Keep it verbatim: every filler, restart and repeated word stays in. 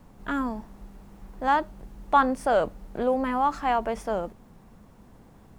อ้าวแล้วตอนเสิร์ฟรู้ไหมว่าใครเอาไปเสิร์ฟ